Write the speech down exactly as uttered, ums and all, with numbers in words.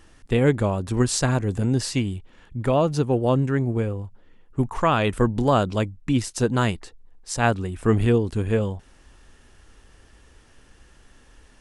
Their gods were sadder than the sea, gods of a wandering will, who cried for blood like beasts at night, sadly from hill to hill.